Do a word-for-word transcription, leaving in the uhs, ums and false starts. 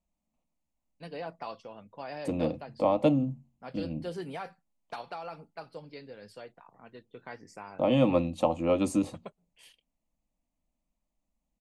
那个要倒球很快，要有真的，战术，对啊，但然后就嗯，就是你要倒到让让中间的人摔倒，然后就就开始杀了。对啊，因为我们小学校就是